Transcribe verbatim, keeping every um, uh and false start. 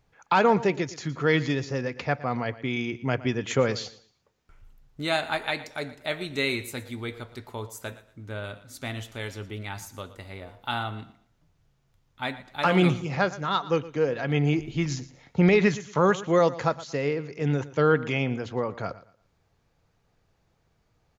I don't think it's too crazy to say that Kepa might be might be the choice. Yeah, I, I, I, every day it's like you wake up to quotes that the Spanish players are being asked about De Gea. Um, I, I, I mean, know. he has not looked good. I mean, he he's he made his first World Cup save in the third game this World Cup.